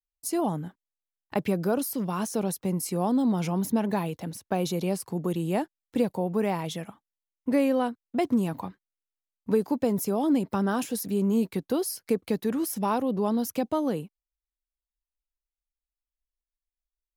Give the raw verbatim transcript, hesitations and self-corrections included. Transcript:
Sioną. Apie garsų vasaros pensioną mažoms mergaitėms Paežerės Kauburyje prie Kauburio ežero. Gaila, bet nieko. Vaikų pensionai panašus vieni į kitus kaip keturių svarų duonos kepalai.